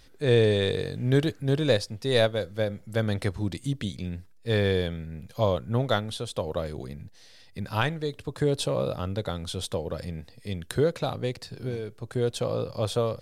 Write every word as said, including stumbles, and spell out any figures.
Øh, nytte, nyttelasten, det er, hvad, hvad, hvad man kan putte i bilen. Øh, og nogle gange så står der jo en, en egenvægt på køretøjet, andre gange så står der en, en køreklar vægt øh, på køretøjet, og så